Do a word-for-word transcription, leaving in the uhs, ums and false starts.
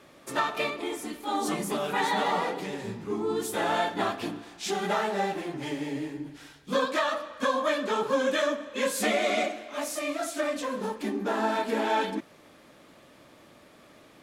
Knocking, is it foe, is it friend? Knocking. Who's that knocking? Should I let him in? Look out the window, who do you see? I see a stranger looking back at me.